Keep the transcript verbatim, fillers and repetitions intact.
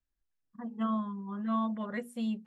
Ay, no, no, pobrecito.